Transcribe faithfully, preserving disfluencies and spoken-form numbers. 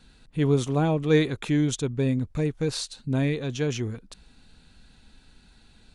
He was loudly accused of being a papist, nay, a Jesuit.